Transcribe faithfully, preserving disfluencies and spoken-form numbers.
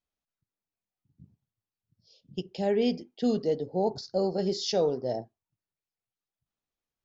He carried two dead hawks over his shoulder.